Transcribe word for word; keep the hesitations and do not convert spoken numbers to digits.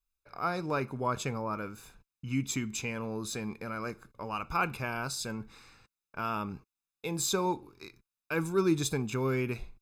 I like watching a lot of YouTube channels and, and I like a lot of podcasts. And, um, and so I've really just enjoyed